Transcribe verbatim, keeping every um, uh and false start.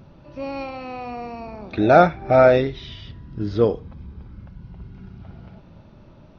Gleich. So.